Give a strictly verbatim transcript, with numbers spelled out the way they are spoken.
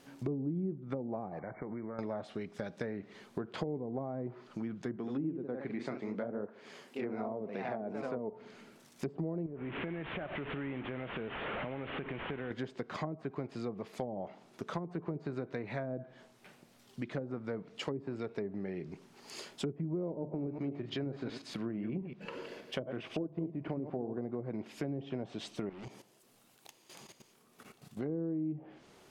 believed the lie. That's what we learned last week, that they were told a lie. We, they believed that there could be something better given all that they had. And so this morning, as we finish chapter three in Genesis, I want us to consider just the consequences of the fall, the consequences that they had because of the choices that they've made. So if you will, open with me to Genesis three, chapters fourteen through twenty-four. We're going to go ahead and finish Genesis three. Very